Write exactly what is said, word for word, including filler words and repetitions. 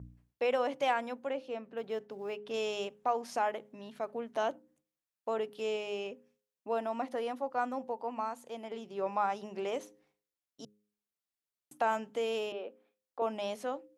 Pero este año, por ejemplo, yo tuve que pausar mi facultad porque, bueno, me estoy enfocando un poco más en el idioma inglés y bastante con eso.